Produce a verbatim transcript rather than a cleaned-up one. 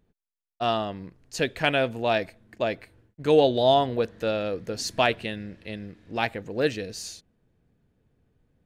um, to kind of like like go along with the the spike in in lack of religious.